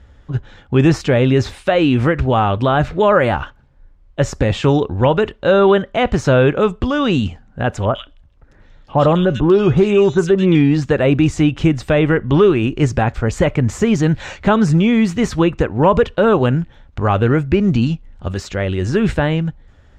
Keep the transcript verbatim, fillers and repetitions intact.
with Australia's favourite wildlife warrior. A special Robert Irwin episode of Bluey. That's what. Hot on the blue heels of the news that A B C Kids' favourite Bluey is back for a second season, comes news this week that Robert Irwin, brother of Bindi, of Australia Zoo fame,